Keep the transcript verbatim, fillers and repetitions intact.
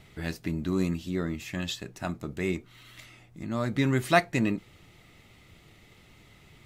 has been doing here in Schoenstatt, Tampa Bay, you know, I've been reflecting, and